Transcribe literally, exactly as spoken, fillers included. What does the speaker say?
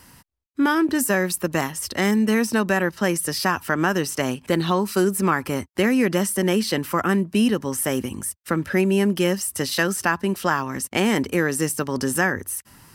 Mom deserves the best, and there's no better place to shop for Mother's Day than Whole Foods Market. They're your destination for unbeatable savings, from premium gifts to show-stopping flowers and irresistible desserts.